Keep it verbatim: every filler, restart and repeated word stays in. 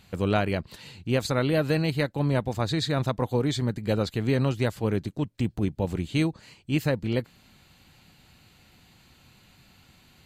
δολάρια. Η Αυστραλία δεν έχει ακόμη αποφασίσει αν θα προχωρήσει με την κατασκευή ενός διαφορετικού τύπου υποβρυχίου ή θα επιλέξει